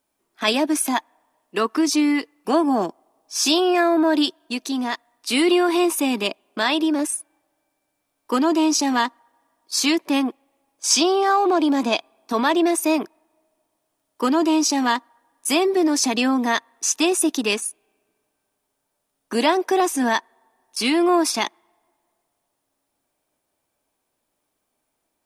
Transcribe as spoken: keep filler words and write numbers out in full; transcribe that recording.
はやぶさろくじゅうごごう新青森行きがじゅうりょう編成で参ります。この電車は終点新青森まで止まりません。この電車は全部の車両が指定席です。グランクラスはじゅうごうしゃ。